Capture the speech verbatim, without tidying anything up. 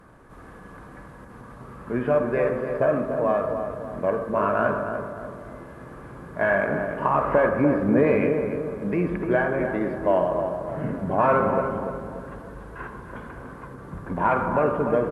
Bishop their son was Bharat Maharaj, and after his name, this planet is called Bharat. Bharat does